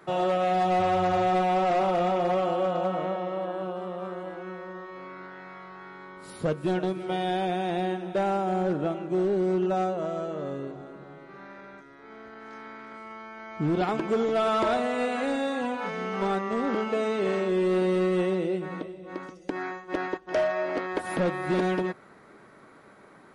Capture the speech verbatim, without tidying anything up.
सजन Mandy रंगला रंग लाए मन ले सजन